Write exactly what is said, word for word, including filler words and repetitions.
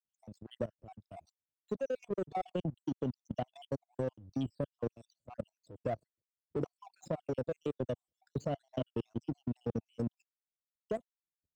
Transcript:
and Reader podcast. Today we're diving deep into the dynamic world of decentralized finance or DeFi, with a focus on the ability with a focus on the industry.